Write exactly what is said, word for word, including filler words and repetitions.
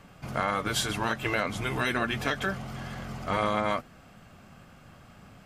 Uh, this is Rocky Mountain's new radar detector. Uh,